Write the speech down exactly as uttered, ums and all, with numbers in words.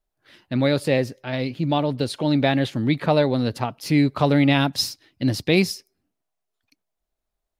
And Moyo says, I, he modeled the scrolling banners from Recolor, one of the top two coloring apps in the space.